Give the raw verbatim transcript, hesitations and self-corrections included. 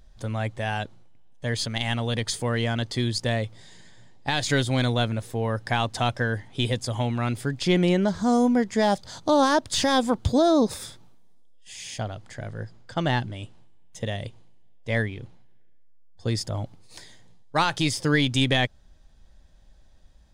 something like that. There's some analytics for you on a Tuesday. Astros win eleven to four. Kyle Tucker, he hits a home run for Jimmy in the homer draft. Oh, I'm Trevor Plouffe. Shut up, Trevor. Come at me today. Dare you. Please don't. Rockies three, D-back